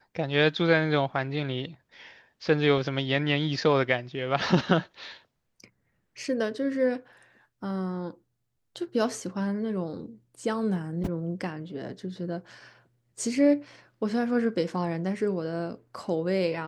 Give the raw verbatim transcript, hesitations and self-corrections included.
感觉住在那种环境里，甚至有什么延年益寿的感觉吧。是的，就是，嗯，就比较喜欢那种江南那种感觉，就觉得，其实我虽然说是北方人，但是我的口味，然